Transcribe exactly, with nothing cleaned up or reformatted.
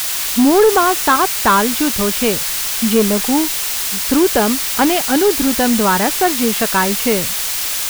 મૂળમાં સાત તાલ જૂથો છે, જે લઘુ, ધ્રુતમ અને અનુધ્રુતમ દ્વારા સર્જી શકાય છે.